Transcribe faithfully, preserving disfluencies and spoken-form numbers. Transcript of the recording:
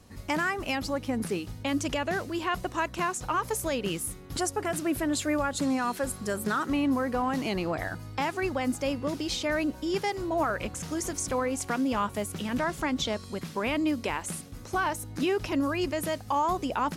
And I'm Angela Kinsey. And together we have the podcast Office Ladies. Just because we finished rewatching The Office does not mean we're going anywhere. Every Wednesday, we'll be sharing even more exclusive stories from The Office and our friendship with brand new guests. Plus, you can revisit all the Office